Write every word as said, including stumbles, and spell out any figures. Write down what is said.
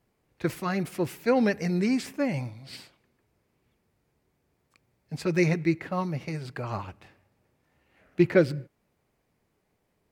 to find fulfillment in these things. And so they had become his God. Because